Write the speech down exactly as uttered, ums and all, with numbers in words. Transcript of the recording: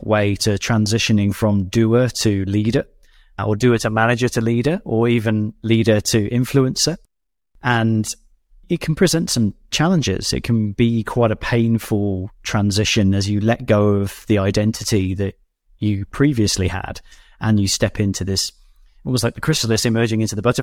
way to transitioning from doer to leader, or doer to manager to leader, or even leader to influencer. And it can present some challenges. It can be quite a painful transition as you let go of the identity that you previously had and you step into this, almost like the chrysalis emerging into the butterfly.